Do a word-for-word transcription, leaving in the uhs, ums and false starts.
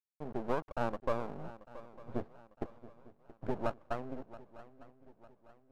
to work on a phone. Just good luck finding